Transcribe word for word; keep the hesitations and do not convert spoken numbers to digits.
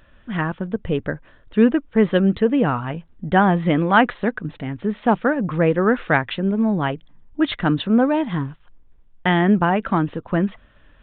half of the paper through the prism to the eye does, in like circumstances, suffer a greater refraction than the light which comes from the red half, and by consequence